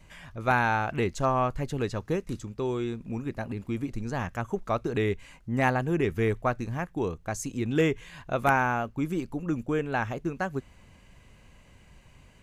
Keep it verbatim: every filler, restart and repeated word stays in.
Và để cho thay cho lời chào kết thì chúng tôi muốn gửi tặng đến quý vị thính giả ca khúc có tựa đề Nhà là nơi để về qua tiếng hát của ca sĩ Yến Lê. Và quý vị cũng đừng quên là hãy tương tác với